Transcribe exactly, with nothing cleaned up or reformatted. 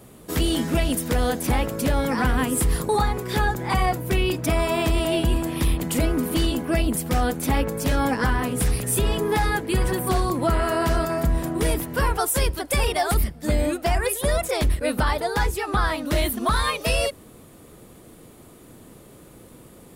B grades protect your eyes, one cup every day. Drink V grades protect your eyes, seeing the beautiful world. With purple sweet potatoes, blueberries gluten, revitalize your mind with Mind V.